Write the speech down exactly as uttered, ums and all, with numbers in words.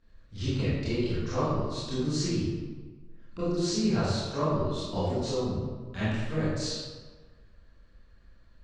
You can take your troubles to the sea, but the sea has troubles of its own and frets.